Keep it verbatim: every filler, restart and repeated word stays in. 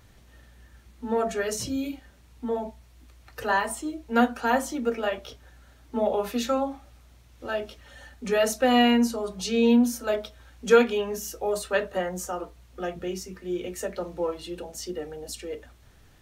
more dressy, more classy, not classy but like more official, like dress pants or jeans, like joggings or sweatpants are like basically, except on boys, you don't see them in the street.